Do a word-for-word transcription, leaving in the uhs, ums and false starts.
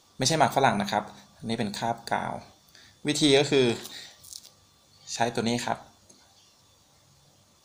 ไม่ใช่หมากฝรั่งนะครับอันนี้เป็นคราบกาววิธีก็คือใช้ตัวนี้ครับ